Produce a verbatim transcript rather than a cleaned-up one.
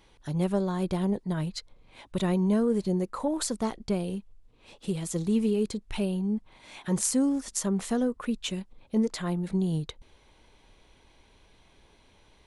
I never lie down at night, but I know that in the course of that day he has alleviated pain and soothed some fellow creature in the time of need.